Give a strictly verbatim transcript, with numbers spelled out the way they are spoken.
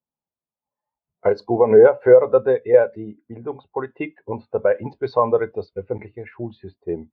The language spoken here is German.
Als Gouverneur förderte er die Bildungspolitik und dabei insbesondere das öffentliche Schulsystem.